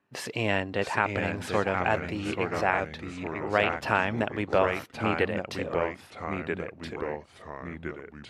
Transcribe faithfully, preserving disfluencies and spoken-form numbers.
and it happening and sort of at the exact right time that we both needed it to. Needed it to.